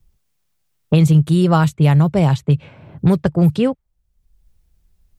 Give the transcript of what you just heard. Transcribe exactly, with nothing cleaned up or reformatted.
Ensin kiivaasti ja nopeasti, mutta kun kiu...